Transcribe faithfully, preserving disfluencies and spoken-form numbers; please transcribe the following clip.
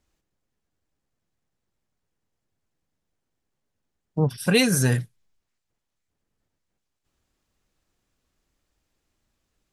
Um freezer?